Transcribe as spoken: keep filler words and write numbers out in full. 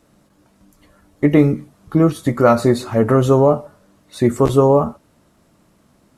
It includes the classes Hydrozoa, Scyphozoa.